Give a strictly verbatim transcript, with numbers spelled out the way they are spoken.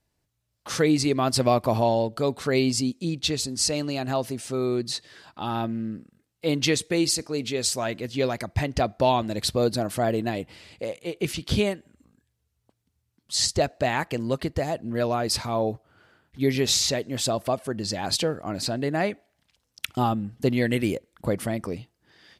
crazy amounts of alcohol, go crazy, eat just insanely unhealthy foods, um, and just basically just like it's, you're like a pent-up bomb that explodes on a Friday night. If you can't step back and look at that and realize how you're just setting yourself up for disaster on a Sunday night, um, then you're an idiot, quite frankly.